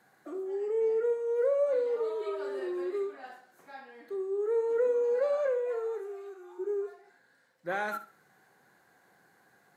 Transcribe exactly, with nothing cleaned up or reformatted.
Das